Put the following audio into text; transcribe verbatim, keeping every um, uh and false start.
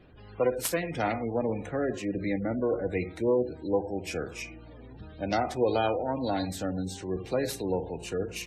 But at the same time, we want to encourage you to be a member of a good local church and not to allow online sermons to replace the local church